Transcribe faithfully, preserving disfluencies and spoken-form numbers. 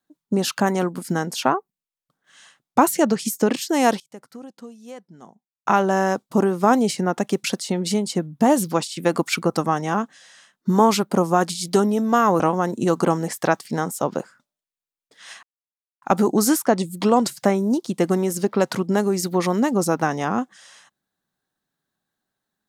mieszkania lub wnętrza? Pasja do historycznej architektury to jedno, ale porywanie się na takie przedsięwzięcie bez właściwego przygotowania może prowadzić do niemałych rowań i ogromnych strat finansowych. Aby uzyskać wgląd w tajniki tego niezwykle trudnego i złożonego zadania,